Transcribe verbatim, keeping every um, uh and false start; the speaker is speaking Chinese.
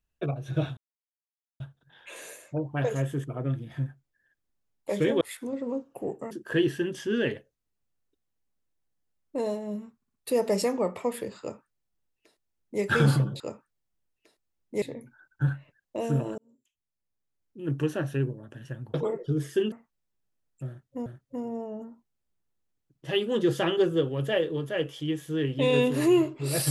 对吧？是吧？还还还是啥东西？反正什么什么果儿，可以生吃的呀。嗯，对呀，百香果泡水喝也可以生喝，也是，是吧？嗯，那不算水果吧？百香果果儿，就是生。嗯嗯，嗯它一共就三个字，我再我再提示一个字。嗯。